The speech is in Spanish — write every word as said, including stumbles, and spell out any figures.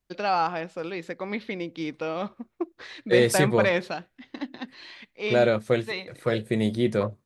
el trabajo, eso lo hice con mi finiquito de Eh, esta sí, pues, empresa. Y claro, fue el, sí, fue el finiquito.